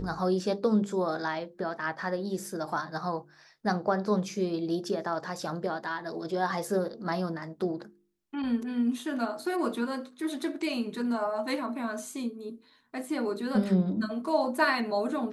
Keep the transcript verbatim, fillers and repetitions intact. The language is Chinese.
然后一些动作来表达他的意思的话，然后让观众去理解到他想表达的，我觉得还是蛮有难度的。嗯嗯，是的，所以我觉得就是这部电影真的非常非常细腻，而且我觉得它嗯。能够在某种